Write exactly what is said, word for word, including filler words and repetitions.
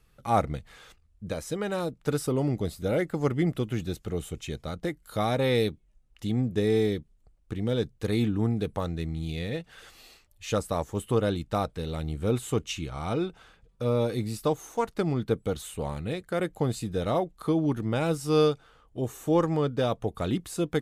arme. De asemenea, trebuie să luăm în considerare că vorbim totuși despre o societate care timp de primele trei luni de pandemie, și asta a fost o realitate la nivel social, existau foarte multe persoane care considerau că urmează o formă de apocalipsă pe